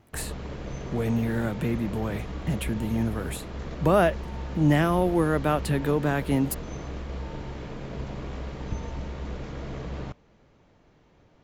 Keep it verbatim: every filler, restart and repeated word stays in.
when your uh, baby boy entered the universe. But now we're about to go back into